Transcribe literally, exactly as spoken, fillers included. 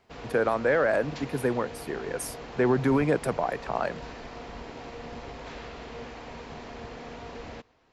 on their end because they weren't serious. They were doing it to buy time.